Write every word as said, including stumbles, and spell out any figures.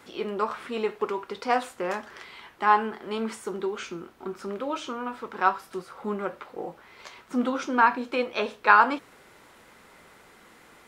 eben doch viele Produkte teste, dann nehme ich es zum Duschen. Und zum Duschen verbrauchst du es hundert Pro. Zum Duschen mag ich den echt gar nicht.